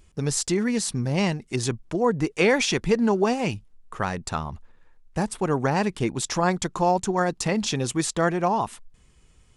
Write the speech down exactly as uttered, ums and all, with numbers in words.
"The mysterious man is aboard the airship, hidden away," cried Tom. "That's what Eradicate was trying to call to our attention as we started off."